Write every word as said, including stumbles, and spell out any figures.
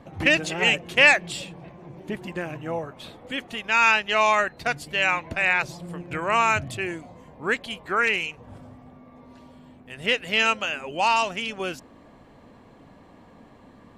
Pitch and catch. fifty-nine yards. fifty-nine yard touchdown pass from Duran to Ricky Green, and hit him while he was